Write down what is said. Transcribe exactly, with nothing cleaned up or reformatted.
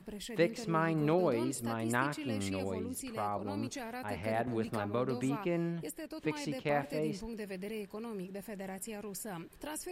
fix my noise, my knocking noise problem I had with my Motobeacon, Fixie Cafes.